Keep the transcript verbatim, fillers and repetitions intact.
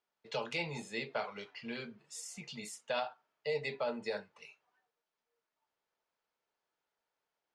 Elle est organisée par le Club Ciclista Independiente.